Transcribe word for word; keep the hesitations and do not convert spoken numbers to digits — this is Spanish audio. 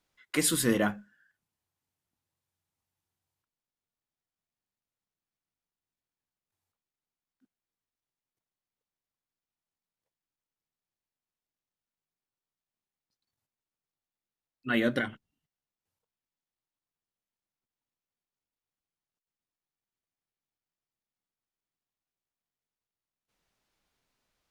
¿Qué sucederá? No hay otra.